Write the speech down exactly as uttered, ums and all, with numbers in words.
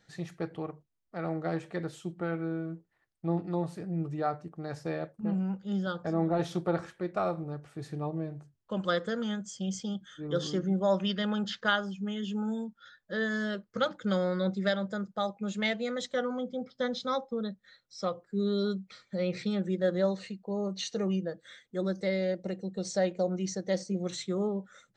esse inspetor era um gajo que era super, eh, não, não sendo mediático nessa época, Uhum, era exato. um gajo super respeitado, né, profissionalmente. Completamente, sim, sim. Ele Eu, esteve envolvido em muitos casos mesmo, eh, pronto, que não, não tiveram tanto palco nos média, mas que eram muito importantes na altura. Só que, enfim, a vida dele ficou destruída. Ele até, por aquilo que eu sei, que ele me disse, até se divorciou,